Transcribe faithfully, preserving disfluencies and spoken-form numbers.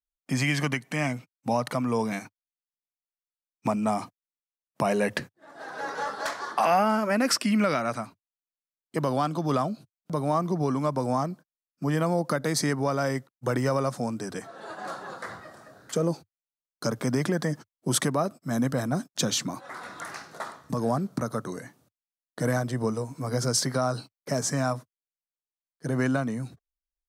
किसी किसी को दिखते हैं, बहुत कम लोग हैं। मन्ना पायलट। आ, मैंने एक स्कीम लगा रहा था कि भगवान को बुलाऊं, भगवान को बोलूँगा भगवान मुझे ना वो कटे सेब वाला एक बढ़िया वाला फ़ोन दे दे। चलो करके देख लेते हैं। उसके बाद मैंने पहना चश्मा, भगवान प्रकट हुए, कह रहे हाँ जी बोलो। मैं कहा सत श्री अकाल, कैसे हैं आप? कह रहे वेला नहीं हूँ।